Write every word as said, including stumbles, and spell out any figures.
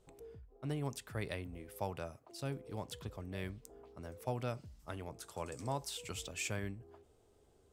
And then you want to create a new folder. So you want to click on new and then folder, and you want to call it mods just as shown.